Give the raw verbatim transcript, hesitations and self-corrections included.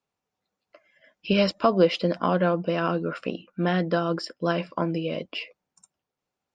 He has published an autobiography, "Mad Dog's Life on the Edge".